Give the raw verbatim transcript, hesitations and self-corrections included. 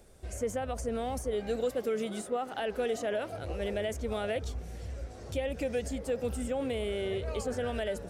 C'est ça forcément, c'est les deux grosses pathologies du soir, alcool et chaleur, les malaises qui vont avec. Quelques petites contusions, mais essentiellement malaises.